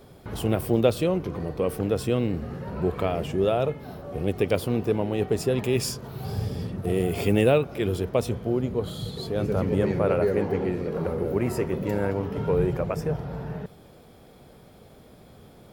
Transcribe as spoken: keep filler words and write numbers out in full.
Es una fundación que, como toda fundación, busca ayudar, pero en este caso en un tema muy especial que es eh, generar que los espacios públicos sean también para la gente, que los gurises que tienen algún tipo de discapacidad.